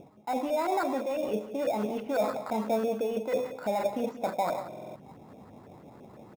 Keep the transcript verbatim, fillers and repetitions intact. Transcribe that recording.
At the end of the day, it's still an issue of consolidated collective support.